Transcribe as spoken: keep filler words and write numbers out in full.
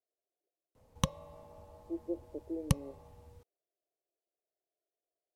Супер, что ты умеешь.